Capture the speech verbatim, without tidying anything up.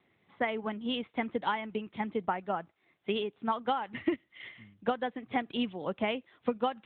say when he is tempted, I am being tempted by God. See, it's not God. God doesn't tempt evil, okay? For God